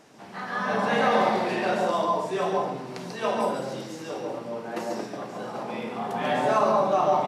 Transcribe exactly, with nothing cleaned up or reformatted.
所以我读经的时候，不是用是用我的心思，我我来思考是没有，是要用到。